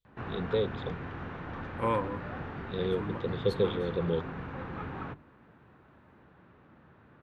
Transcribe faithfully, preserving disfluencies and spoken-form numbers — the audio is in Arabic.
إنتاج صح؟ اه اه. أيوه هم كنت أنا فاكر رماد.